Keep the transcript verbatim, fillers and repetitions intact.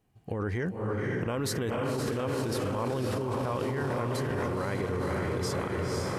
Order here. Order here. And I'm just going to open up this modeling tool palette here. I'm just going to drag it over to the side.